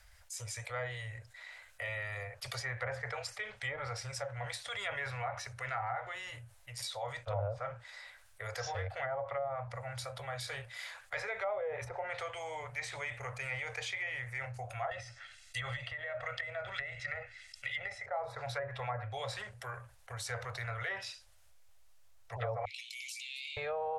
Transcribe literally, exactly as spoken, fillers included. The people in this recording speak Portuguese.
Assim, você que vai... É, tipo assim, parece que tem uns temperos, assim, sabe? Uma misturinha mesmo lá que você põe na água e, e dissolve e toma, uhum. sabe? Eu até vou Sim. ver com ela pra, pra começar a tomar isso aí. Mas é legal, é, você comentou do, desse whey protein aí, eu até cheguei a ver um pouco mais e eu vi que ele é a proteína do leite, né? E nesse caso você consegue tomar de boa, assim, por, por ser a proteína do leite? Por causa eu, da... eu